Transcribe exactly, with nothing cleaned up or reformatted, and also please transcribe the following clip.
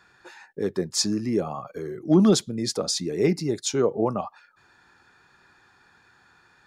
den tidligere øh, udenrigsminister og C I A-direktør under